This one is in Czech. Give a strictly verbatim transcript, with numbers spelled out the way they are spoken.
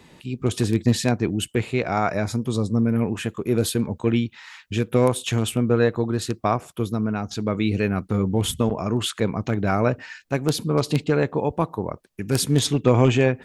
prostě zvykneš si na ty úspěchy a já jsem to zaznamenal už jako i ve svém okolí, že to, z čeho jsme byli jako kdysi pav, to znamená třeba výhry nad Bosnou a Ruskem a tak dále, tak jsme vlastně chtěli jako opakovat. Ve smyslu toho, že